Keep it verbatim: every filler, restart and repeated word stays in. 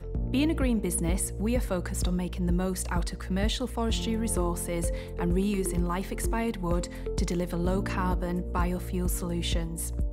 Being a green business, we are focused on making the most out of commercial forestry resources and reusing life-expired wood to deliver low-carbon biofuel solutions.